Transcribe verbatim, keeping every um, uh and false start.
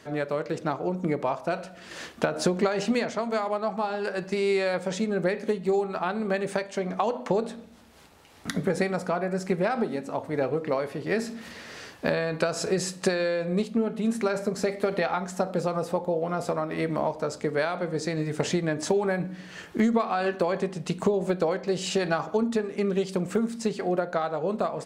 ja deutlich nach unten gebracht hat. Dazu gleich mehr. Schauen wir aber nochmal die verschiedenen Weltregionen an. Manufacturing Output. Wir sehen, dass gerade das Gewerbe jetzt auch wieder rückläufig ist. Das ist nicht nur Dienstleistungssektor, der Angst hat, besonders vor Corona, sondern eben auch das Gewerbe. Wir sehen die verschiedenen Zonen. Überall deutet die Kurve deutlich nach unten in Richtung fünfzig oder gar darunter aus.